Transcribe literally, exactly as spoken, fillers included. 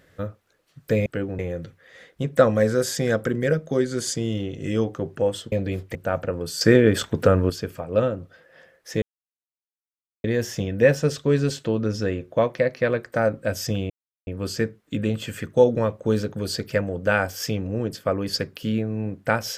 Tem perguntando. Então, mas assim, a primeira coisa assim, eu que eu posso tentar para você, escutando você falando, seria assim, dessas coisas todas aí, qual que é aquela que tá assim, você identificou alguma coisa que você quer mudar assim muito? Você falou isso aqui não tá